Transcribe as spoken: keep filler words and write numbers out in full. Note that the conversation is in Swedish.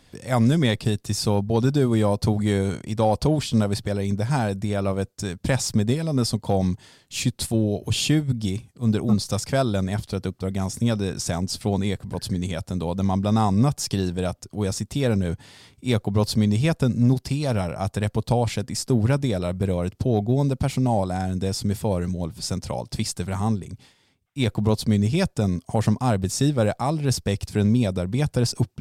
ännu mer kritiskt, så både du och jag tog ju idag torsdag när vi spelar in det här del av ett pressmeddelande som kom tjugotvå och tjugo under onsdagskvällen efter att Uppdrag granskning hade sänds från Ekobrottsmyndigheten då, där man bland annat skriver att, och jag citerar nu, Ekobrottsmyndigheten noterar att reportaget i stora delar berör ett pågående personalärende som är föremål för central tvisteförhandling. Ekobrottsmyndigheten har som arbetsgivare all respekt för en medarbetares upplevelse